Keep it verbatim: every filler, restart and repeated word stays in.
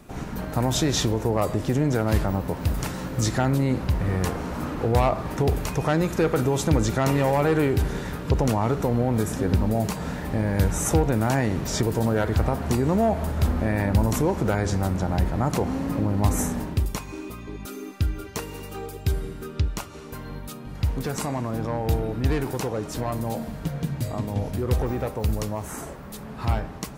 楽しい仕事ができるんじゃないかなと。時間に、えー、追わと都会に行くとやっぱりどうしても時間に追われることもあると思うんですけれども、えー、そうでない仕事のやり方っていうのも、えー、ものすごく大事なんじゃないかなと思います。お客様の笑顔を見れることが一番の、あの喜びだと思います。はい。